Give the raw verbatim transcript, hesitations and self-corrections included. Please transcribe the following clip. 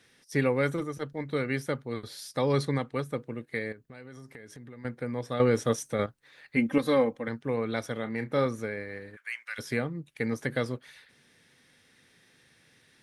Si lo ves desde ese punto de vista, pues todo es una apuesta, porque hay veces que simplemente no sabes hasta, incluso, por ejemplo, las herramientas de, de inversión, que en este caso